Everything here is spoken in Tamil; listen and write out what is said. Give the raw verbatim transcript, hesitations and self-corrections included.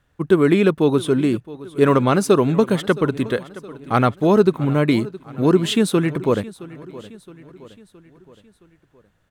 விட்டு வெளியில போக சொல்லி என்னோட மனச ரொம்ப கஷ்டப்படுத்திட்ட. ஆனா போறதுக்கு முன்னாடி ஒரு விஷயம் சொல்லிட்டு போறேன்.